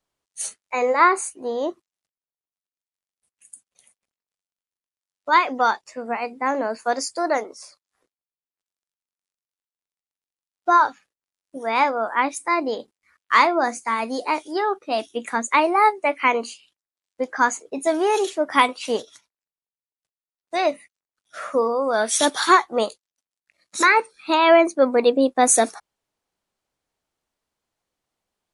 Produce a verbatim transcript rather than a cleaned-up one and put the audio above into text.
And lastly, whiteboard to write down notes for the students. Fourth, where will I study? I will study at U K because I love the country, because it's a beautiful country. Fifth, who will support me? My parents will be the people support